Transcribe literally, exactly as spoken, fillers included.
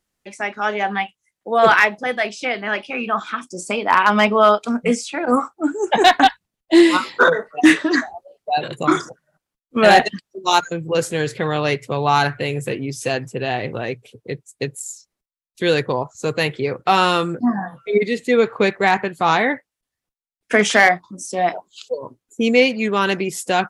psychology. I'm like, well, I played like shit. And they're like, here, you don't have to say that. I'm like, well, it's true. That's awesome. But I think a lot of listeners can relate to a lot of things that you said today. Like it's, it's, it's really cool. So thank you. Um, yeah. Can you just do a quick rapid fire? For sure. Let's do it. Cool. Teammate you want to be stuck